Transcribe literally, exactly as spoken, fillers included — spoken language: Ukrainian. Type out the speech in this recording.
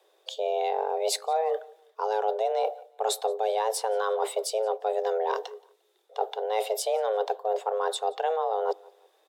які військові, але родини просто бояться нам офіційно повідомляти. Тобто неофіційно ми таку інформацію отримали, у нас